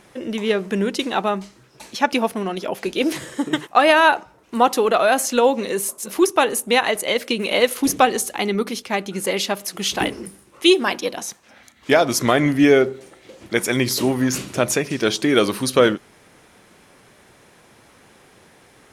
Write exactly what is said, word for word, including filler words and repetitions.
die wir benötigen, aber ich habe die Hoffnung noch nicht aufgegeben. Euer Motto oder euer Slogan ist, Fußball ist mehr als elf gegen elf, Fußball ist eine Möglichkeit, die Gesellschaft zu gestalten. Wie meint ihr das? Ja, das meinen wir letztendlich so, wie es tatsächlich da steht. Also Fußball